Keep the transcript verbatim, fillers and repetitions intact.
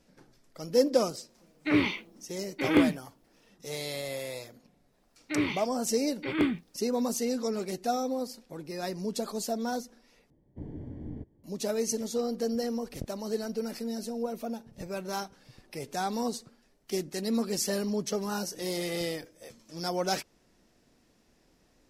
¿Contentos? Sí, está bueno. Eh, vamos a seguir. Sí, vamos a seguir con lo que estábamos, porque hay muchas cosas más. Muchas veces nosotros entendemos que estamos delante de una generación huérfana. Es verdad que estamos, que tenemos que ser mucho más, eh, un abordaje